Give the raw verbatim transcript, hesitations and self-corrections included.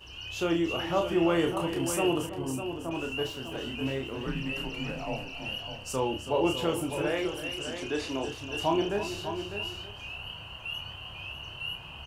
show you a healthier way of cooking some of the food, some of the dishes that you may already be cooking at home. So what we've chosen today is a traditional Tongan dish.